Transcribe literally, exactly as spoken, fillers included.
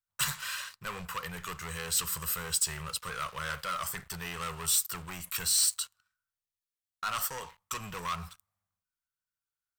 no one put in a good rehearsal for the first team, let's put it that way. I don't. I think Danilo was the weakest, and I thought Gundogan